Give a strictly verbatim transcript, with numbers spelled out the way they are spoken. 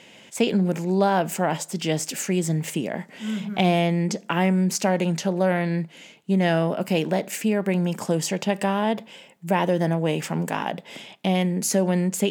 Satan would love for us to just freeze in fear. Mm-hmm. And I'm starting to learn, you know, okay, let fear bring me closer to God rather than away from God. And so when Satan